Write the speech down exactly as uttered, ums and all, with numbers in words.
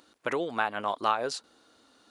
but all men are not liars.